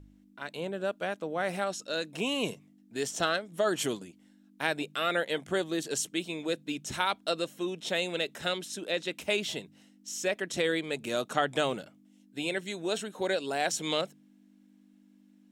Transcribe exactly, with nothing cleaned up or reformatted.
I ended up at the White House again, this time virtually. I had the honor and privilege of speaking with the top of the food chain when it comes to education, Secretary Miguel Cardona. The interview was recorded last month